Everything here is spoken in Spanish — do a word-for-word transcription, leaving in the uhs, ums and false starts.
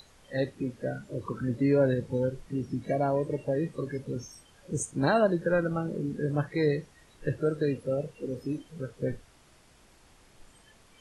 ética o cognitiva de poder criticar a otro país, porque pues es nada literal, es más, es más que es peor que dictador, pero sí respeto.